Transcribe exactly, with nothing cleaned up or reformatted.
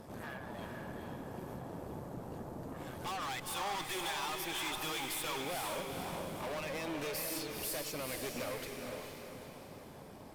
Alright, so what we'll do now, since she's doing so well, I want to end this session on a good note.